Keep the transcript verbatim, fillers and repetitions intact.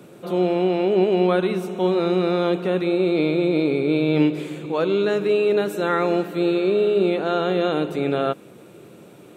ورزق كريم والذين سعوا في آياتنا